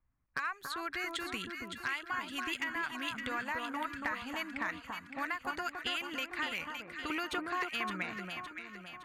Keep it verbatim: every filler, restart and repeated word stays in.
ᱟᱢ ᱥᱩᱨ ᱨᱮ ᱡᱩᱫᱤ ᱟᱭᱢᱟ ᱦᱤᱫᱤᱡ ᱟᱱᱟᱜ ᱢᱤᱫ ᱰᱚᱞᱟᱨ ᱱᱳᱴ ᱛᱟᱦᱮᱸ ᱞᱮᱱᱠᱷᱟᱱ ᱚᱱᱟ ᱠᱚᱫᱚ ᱮᱱ ᱞᱮᱠᱷᱟᱨᱮ ᱛᱩᱞᱟᱹᱡᱚᱠᱷᱟ ᱮᱢ ᱢᱮ᱾